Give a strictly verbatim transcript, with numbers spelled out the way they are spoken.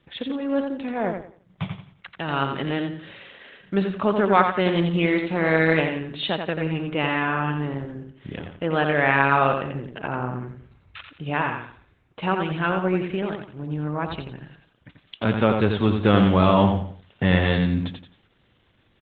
Shouldn't we listen to her? Um, and then Missus Coulter walks in and hears her and shuts everything down, and yeah. they let her out. And um, yeah, tell me, how were you feeling when you were watching this? I thought this was done well, and